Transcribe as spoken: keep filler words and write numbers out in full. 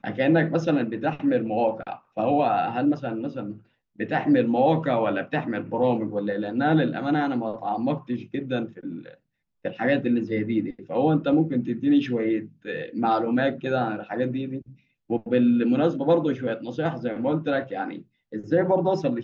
كأنك مثلا بتحمل مواقع. فهو هل مثلا مثلا بتحمل مواقع ولا بتحمل برامج ولا إيه؟ لأنها للأمانة أنا ما تعمقتش جدا في ال- في الحاجات اللي زي دي, دي. فهو أنت ممكن تديني شوية آه، معلومات كده عن الحاجات دي, دي. وبالمناسبة برضه شوية نصيحة زي ما قلت لك، يعني إزاي برضه أوصل